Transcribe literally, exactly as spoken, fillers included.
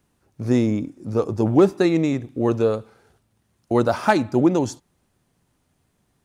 the, the, the width that you need, or the, or the height, the window's